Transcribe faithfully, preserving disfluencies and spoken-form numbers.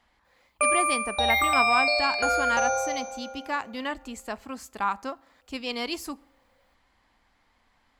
e presenta per la prima volta la sua narrazione tipica di un artista frustrato che viene risucchiato